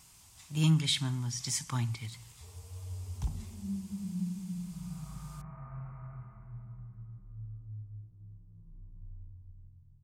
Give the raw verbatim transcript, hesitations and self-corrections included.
The Englishman was disappointed.